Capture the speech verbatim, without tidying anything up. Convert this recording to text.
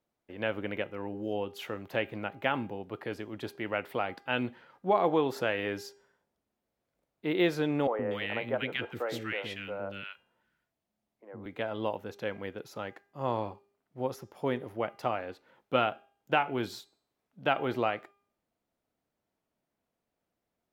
You're never going to get the rewards from taking that gamble because it would just be red flagged. And what I will say is, it is annoying, annoying and I get, I get the frustration that, you know, we get a lot of this, don't we? That's like, oh, what's the point of wet tires? But that was that was like